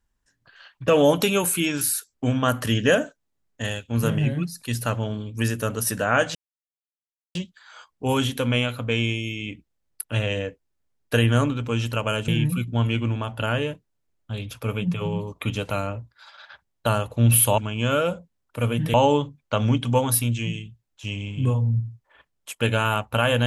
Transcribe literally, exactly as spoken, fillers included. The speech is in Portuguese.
Então, ontem eu fiz uma trilha, é, com os Uhum. amigos que estavam visitando a cidade. Hoje também acabei, é, treinando depois de trabalhar e fui Uhum. com um amigo numa praia. A gente Uhum. aproveitou que o dia tá, tá com sol amanhã. Aproveitei o sol, tá muito bom assim de, de, Bom. de pegar a praia, né?